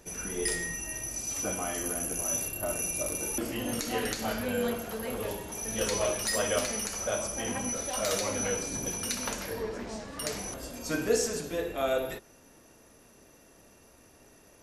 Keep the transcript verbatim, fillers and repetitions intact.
creating semi-randomized patterns out of it. The other time the little yellow buttons light up, that's being uh, one of the notes in the trigger. So this is a bit. Uh,